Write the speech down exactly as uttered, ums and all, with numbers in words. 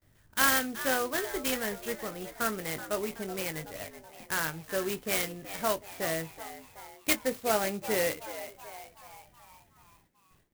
Um, so lymphedema is frequently permanent, but we can manage it. Um, so we can help to get the swelling to